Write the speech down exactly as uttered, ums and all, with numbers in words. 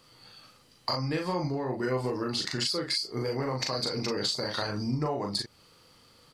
I'm never more aware of a room's acoustics than when I'm trying to enjoy a snack I have no one to.